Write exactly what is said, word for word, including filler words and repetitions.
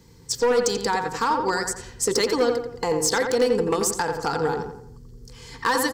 It's for a deep dive of how it works, so take a look and start getting the most out of Cloud Run. As of